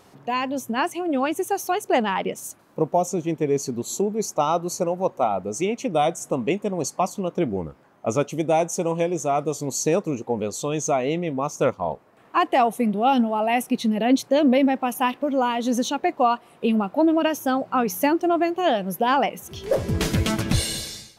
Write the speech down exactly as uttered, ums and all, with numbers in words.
Dados nas reuniões e sessões plenárias. Propostas de interesse do sul do estado serão votadas e entidades também terão espaço na tribuna. As atividades serão realizadas no Centro de Convenções A M Master Hall. Até o fim do ano, o Alesc itinerante também vai passar por Lages e Chapecó em uma comemoração aos cento e noventa anos da Alesc.